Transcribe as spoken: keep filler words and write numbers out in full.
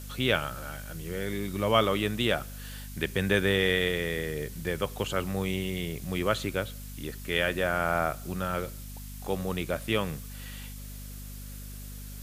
a nivel global hoy en día depende de, de dos cosas muy, muy básicas, y es que haya una comunicación